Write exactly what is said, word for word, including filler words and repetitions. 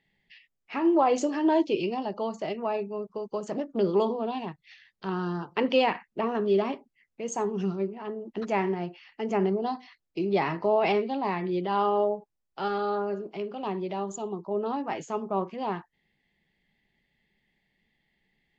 Hắn quay xuống hắn nói chuyện á, là cô sẽ quay cô cô, cô sẽ bắt được luôn. Cô nói là à, anh kia đang làm gì đấy. Cái xong rồi anh anh chàng này anh chàng này mới nói dạ cô em có làm gì đâu. Ờ, em có làm gì đâu. Xong mà cô nói vậy xong rồi thế là